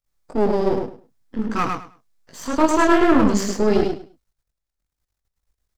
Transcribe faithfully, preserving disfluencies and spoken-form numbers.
こう、なんか、探されるのにすごい